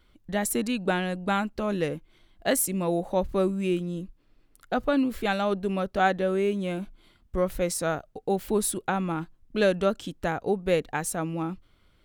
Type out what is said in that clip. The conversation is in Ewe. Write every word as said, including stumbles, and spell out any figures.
Ɖaseɖigbalẽ gbãtɔ le esime wòxɔ ƒe wuienyi. Eƒe nufialawo dometɔ aɖewoe nye Prɔfesa Ofosu Ama kple Ɖɔkita Obed Asamoah.